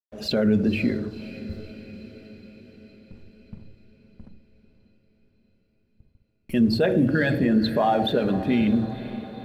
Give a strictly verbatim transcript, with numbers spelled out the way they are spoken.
started this year. In Second Corinthians five seventeen,